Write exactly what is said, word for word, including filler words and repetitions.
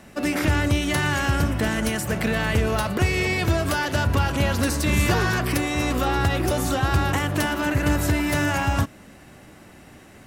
Дыхание, конец на краю обрыва, водопад нежности. Закрывай глаза.